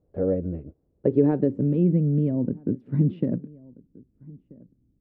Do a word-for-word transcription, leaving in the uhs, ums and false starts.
They're ending. Like you have this amazing meal that's this friendship.